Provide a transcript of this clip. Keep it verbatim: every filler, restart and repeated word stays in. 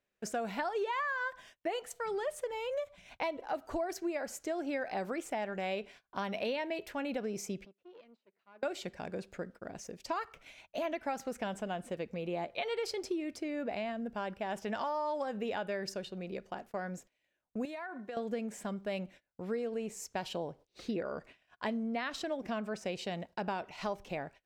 So hell yeah! Thanks for listening. And of course, we are still here every Saturday on A M eight twenty W C P T in Chicago, Chicago's Progressive Talk, and across Wisconsin on Civic Media, in addition to YouTube and the podcast and all of the other social media platforms. We are building something really special here, a national conversation about healthcare,